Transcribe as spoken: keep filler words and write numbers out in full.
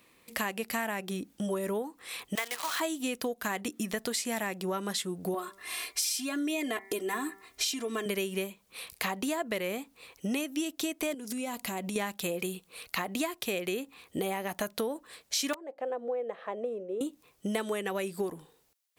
kangĩ ka rangi mwerũ, na nĩho haigĩtwo kandi ithatũ cia rangi wa macungwa cia mĩena ĩna cirũmanĩrĩire. Kandi ya mbere nĩ thiĩkĩte nuthu ya kandi ya kerĩ. Kandi ya kerĩ na ya gatatũ cironekana mwena hanini na mwena wa igũrũ.